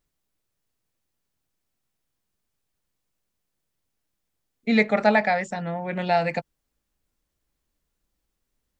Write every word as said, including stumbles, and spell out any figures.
Y le corta la cabeza, ¿no? Bueno, la de